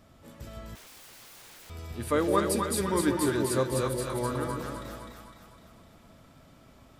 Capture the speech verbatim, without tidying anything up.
If I wanted to move it to the top left corner,